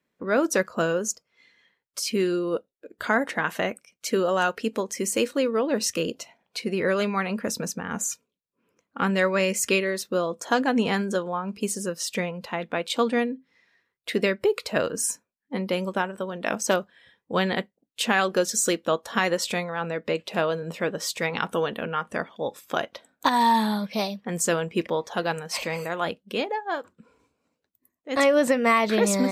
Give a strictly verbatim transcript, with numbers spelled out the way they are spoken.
roads are closed to car traffic to allow people to safely roller skate to the early morning Christmas Mass. On their way, skaters will tug on the ends of long pieces of string tied by children to their big toes and dangled out of the window. So when a child goes to sleep, they'll tie the string around their big toe and then throw the string out the window, not their whole foot. Oh, okay. And so when people tug on the string, they're like, get up. It's I was imagining Christmas